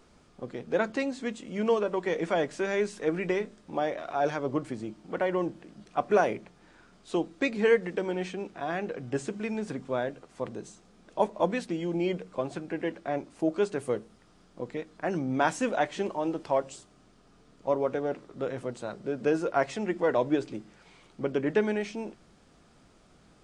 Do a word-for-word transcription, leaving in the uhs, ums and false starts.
Okay, there are things which you know that, okay, if I exercise every day, my I'll have a good physique, but I don't apply it. So pig-headed determination and discipline is required for this. Obviously, you need concentrated and focused effort, okay, and massive action on the thoughts or whatever the efforts are. There's action required, obviously, but the determination